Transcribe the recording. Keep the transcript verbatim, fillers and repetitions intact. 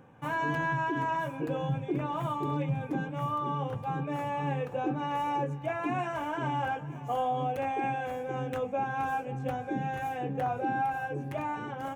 دنیای منو غم دمش کرد، حال منو پرچم دبش کرد.